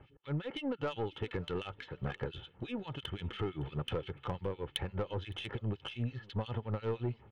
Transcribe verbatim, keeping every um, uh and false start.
When making the double chicken deluxe at Macca's, we wanted to improve on the perfect combo of tender Aussie chicken with cheese, tomato and aioli.